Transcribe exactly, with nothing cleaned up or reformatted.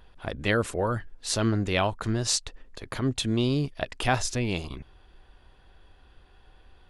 I therefore summoned the alchemist to come to me at Castellane.